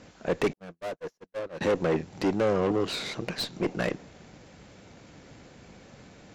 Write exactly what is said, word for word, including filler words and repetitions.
I take my bath, I sit down, I have my dinner almost sometimes midnight.